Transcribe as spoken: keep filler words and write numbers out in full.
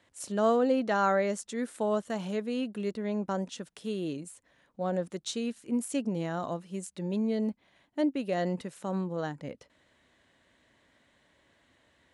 Slowly Darius drew forth a heavy, glittering bunch of keys, one of the chief insignia of his dominion, and began to fumble at it.